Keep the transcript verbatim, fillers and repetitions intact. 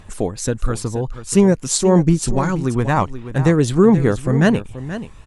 For, said Percival, seeing that the storm beats wildly without, and there is room here for many.